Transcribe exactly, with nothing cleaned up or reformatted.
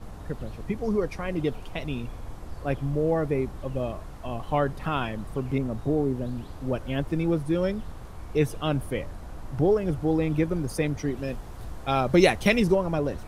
pressure. People who are trying to give Kenny like more of a of a, a hard time for being a bully than what Anthony was doing is unfair. Bullying is bullying. Give them the same treatment. Uh, but yeah, Kenny's going on my list.